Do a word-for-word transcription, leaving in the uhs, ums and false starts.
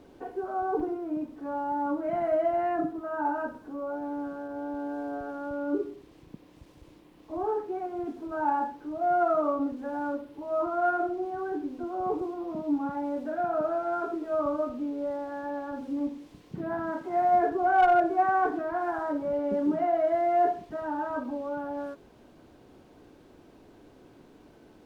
Człowikałem płatkom, ochy płatkom, że wspomnił z duchu мой друг любезный, как его лежали мы с тобой.